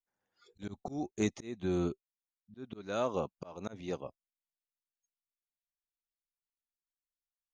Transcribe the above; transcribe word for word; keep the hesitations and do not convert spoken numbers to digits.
Le coût était de de dollars par navire.